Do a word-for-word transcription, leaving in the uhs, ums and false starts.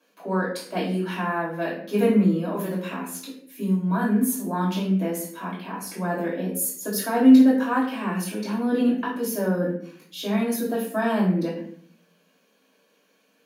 support that you have given me over the past few months launching this podcast, whether it's subscribing to the podcast or downloading an episode, sharing this with a friend.